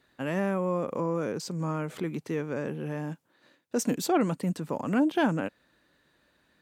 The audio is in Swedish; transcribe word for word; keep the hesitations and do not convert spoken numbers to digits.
och, och som har flugit över. Fast nu sa de att det inte var några drönare.